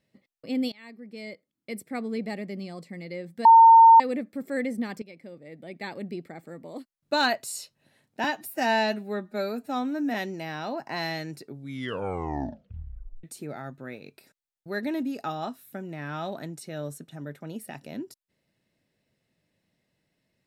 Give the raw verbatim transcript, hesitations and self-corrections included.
in the aggregate, it's probably better than the alternative, but I would have preferred is not to get COVID. Like, that would be preferable. But that said, we're both on the mend now, and we are to our break. We're going to be off from now until September twenty-second.